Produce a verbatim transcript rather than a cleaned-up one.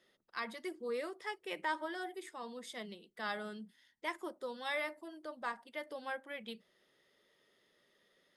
আর যদি হয়েও থাকে তাহলে আর কি সমস্যা নেই, কারণ দেখো তোমার এখন তো বাকিটা তোমার উপরে